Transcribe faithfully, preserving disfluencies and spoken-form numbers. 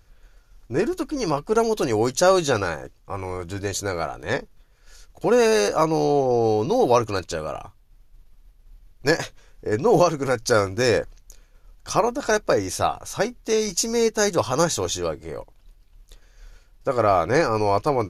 寝るときに枕元に置いちゃうじゃない。あの、充電しながらね。これ、あのー、脳悪くなっちゃうから。ね。え、脳悪くなっちゃうんで、体がやっぱりさ、最低いちメーター以上離してほしいわけよ。だからね、あの、頭